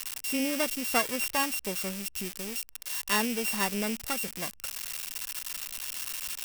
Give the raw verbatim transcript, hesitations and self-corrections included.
He knew that he felt responsible for his pupils, and this had an unpleasant look.